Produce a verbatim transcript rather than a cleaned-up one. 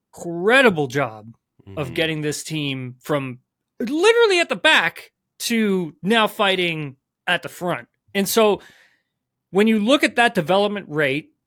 incredible job mm-hmm. of getting this team from literally at the back to now fighting at the front. And so when you look at that development rate